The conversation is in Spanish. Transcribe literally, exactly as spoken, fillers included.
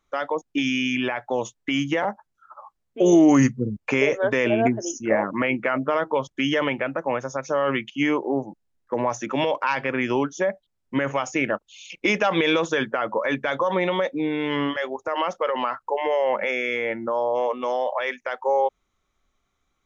tacos y la costilla. Sí, Uy, pero qué demasiado delicia. rico. Me encanta la costilla, me encanta con esa salsa barbecue, uf, como así como agridulce, me fascina. Y también los del taco. El taco a mí no me, mm, me gusta más, pero más como, eh, no, no, el taco